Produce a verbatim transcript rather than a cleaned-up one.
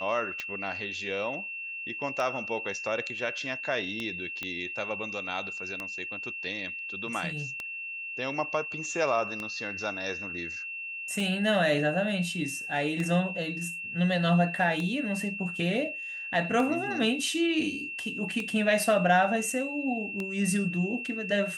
menor, tipo, na região, e contava um pouco a história que já tinha caído, que estava abandonado fazia não sei quanto tempo, e tudo mais. Sim. Tem uma pa- pincelada no Senhor dos Anéis no livro. Sim, não, é exatamente isso. Aí eles vão, eles no menor vai cair, não sei por quê. Aí Uhum. provavelmente que, o que quem vai sobrar vai ser o, o Isildur, que deve